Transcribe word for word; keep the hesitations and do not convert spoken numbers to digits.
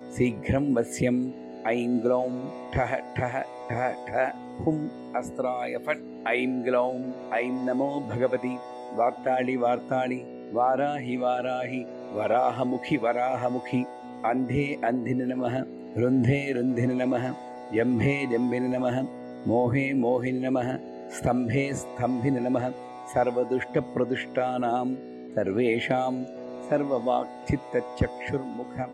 शीघ्रं वस्यम् ऐं ग्लौं ठः ठः ठः ठः हुं अस्त्राय फट् ऐं ग्लौं ऐं नमो भगवति वार्ताळि वार्ताळि वाराहि वाराहि वराहमुखि वराहमुखि अन्धे अन्धिने नमः रुन्धे रुन्धिने नमः जम्भे जम्भिने नमः मोहे मोहिने नमः स्तम्भे स्तम्भिने नमः सर्वदुष्टप्रदुष्टानां सर्वेषां सर्ववाक्चित्तचक्षुर्मुख